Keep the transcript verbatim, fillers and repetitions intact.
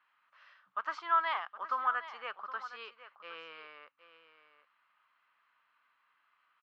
私のねお友達で今年、えー